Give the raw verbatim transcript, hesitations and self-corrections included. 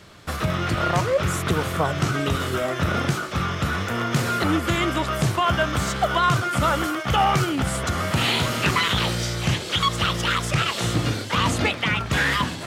Träumst du von mir? In sehnsuchtsvollem schwarzen Dunst.